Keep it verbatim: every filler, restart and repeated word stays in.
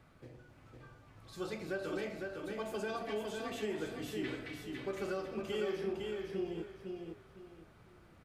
Se você quiser também, quiser também, pode fazer ela com outros recheios aqui em cima. Pode fazer ela com queijo, queijo, com